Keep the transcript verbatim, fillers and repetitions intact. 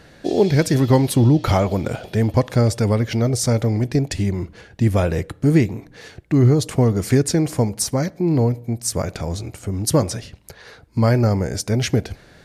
Und herzlich willkommen zu Lokalrunde, dem Podcast der Waldeckischen Landeszeitung mit den Themen, die Waldeck bewegen. Du hörst Folge vierzehn vom zweiter neunter zweitausendfünfundzwanzig. Mein Name ist Dennis Schmidt.